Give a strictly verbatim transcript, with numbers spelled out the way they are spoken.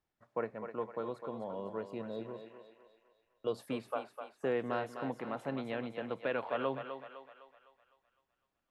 Por ejemplo, juegos como Resident Evil, los FIFA, se ve más como que más aniñado Nintendo, pero Halo